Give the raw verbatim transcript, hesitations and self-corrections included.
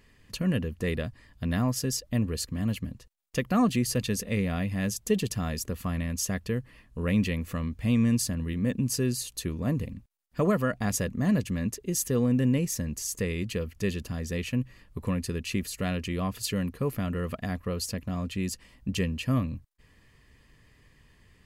alternative data, analysis, and risk management. Technology such as A I has digitized the finance sector, ranging from payments and remittances to lending. However, asset management is still in the nascent stage of digitization, according to the Chief Strategy Officer and co-founder of Akros Technologies, Jin Chung.